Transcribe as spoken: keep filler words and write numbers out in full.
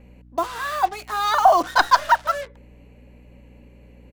บ้าไม่เอา